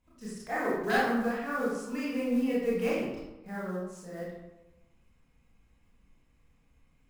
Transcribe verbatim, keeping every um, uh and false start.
"To scout round the house, leaving me at the gate," Harold said.